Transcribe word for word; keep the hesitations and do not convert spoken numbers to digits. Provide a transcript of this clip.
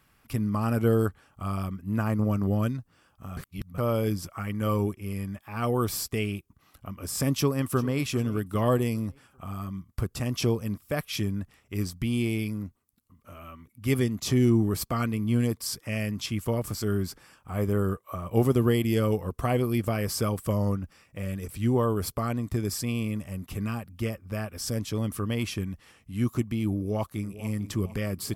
can monitor um, nine one one uh, because I know in our state, um, essential information regarding um, potential infection is being um, given to responding units and chief officers either uh, over the radio or privately via cell phone. And if you are responding to the scene and cannot get that essential information, you could be walking into a bad situation.